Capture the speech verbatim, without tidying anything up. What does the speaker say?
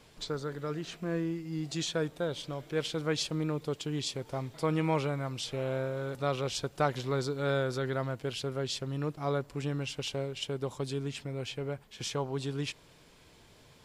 Zagraliśmy i, i dzisiaj też. No, pierwsze dwadzieścia minut oczywiście tam to nie może nam się zdarzać, że tak źle e, zagramy pierwsze dwadzieścia minut, ale później jeszcze się, się dochodziliśmy do siebie, że się obudziliśmy.